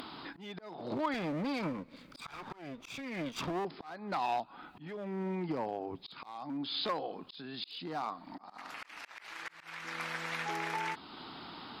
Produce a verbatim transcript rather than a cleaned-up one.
你的慧命才会去除烦恼，拥有长寿之相啊！